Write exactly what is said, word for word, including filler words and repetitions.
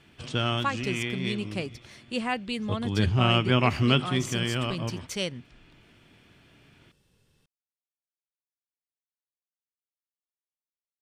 fighters communicate. He had been monitored by the F B I since twenty ten.